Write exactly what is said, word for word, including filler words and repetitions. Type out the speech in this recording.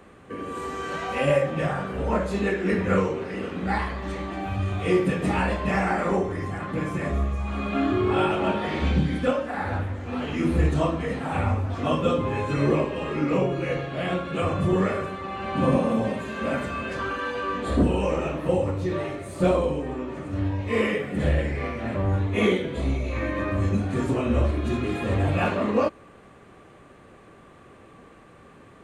And unfortunately, no little magic is the talent that I always have possessed. Uh, but please don't laugh. I use it on behalf of the miserable, lonely, and oppressed. Oh, that's poor unfortunate souls in pain, indeed. Just one lucky to be said, I never